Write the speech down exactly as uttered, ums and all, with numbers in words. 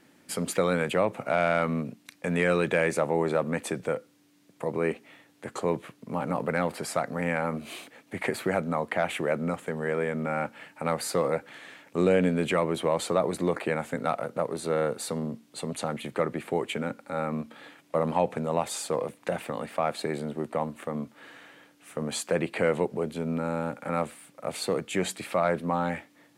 So I'm still in a job. Um, in the early days, I've always admitted that probably the club might not have been able to sack me um, because we had no cash, we had nothing really, and uh, and I was sort of learning the job as well. So that was lucky, and I think that that was uh, some. Sometimes you've got to be fortunate. Um, but I'm hoping the last sort of definitely five seasons we've gone from from a steady curve upwards, and uh, and I've I've sort of justified my